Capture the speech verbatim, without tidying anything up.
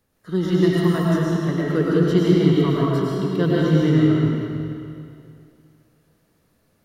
Agrégé d'informatique à l'école d'ingénierie informatique du cœur de Gémeaux.